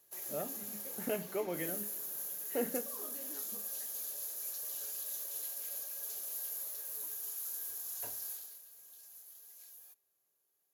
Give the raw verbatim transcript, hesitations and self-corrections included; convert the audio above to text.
¿No? ¿Cómo que no? ¿Cómo que no?